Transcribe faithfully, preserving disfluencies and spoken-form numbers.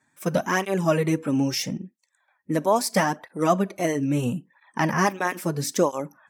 For the annual holiday promotion, the boss tapped Robert L. May, an ad man for the store,